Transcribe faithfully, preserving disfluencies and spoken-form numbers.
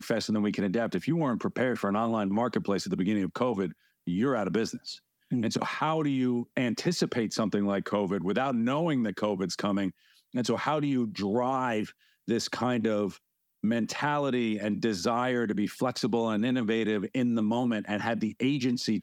faster than we can adapt. If you weren't prepared for an online marketplace at the beginning of COVID, you're out of business. Mm-hmm. And so how do you anticipate something like COVID without knowing that COVID's coming? And so how do you drive this kind of mentality and desire to be flexible and innovative in the moment and have the agency